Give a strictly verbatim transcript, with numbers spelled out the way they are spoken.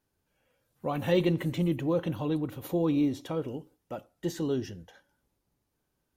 Rein-Hagen continued to work in Hollywood for four years total, but disillusioned.